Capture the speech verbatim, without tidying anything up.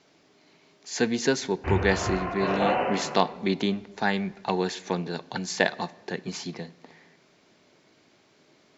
services were progressively restored within five hours from the onset of the incident